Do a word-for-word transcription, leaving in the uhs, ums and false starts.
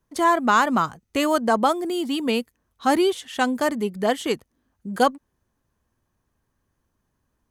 બે હજાર બારમાં, તેઓ દબંગની રિમેક હરીશ શંકર દિગ્દર્શિત 'ગબ્બર'